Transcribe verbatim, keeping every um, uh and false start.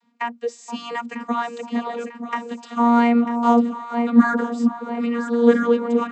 At the scene of the crime, the kettle is at the time of the murders. I mean, it's literally, we're talking